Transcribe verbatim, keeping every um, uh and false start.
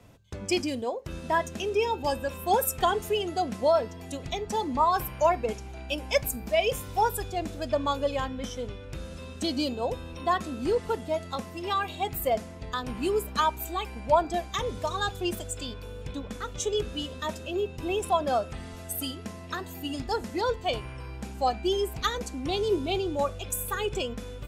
Did you know that India was the first country in the world to enter Mars orbit in its very first attempt with the Mangalyaan mission? Did you know that you could get a V R headset and use apps like Wonder and Gala three sixty to actually be at any place on Earth, see and feel the real thing? For these and many many more exciting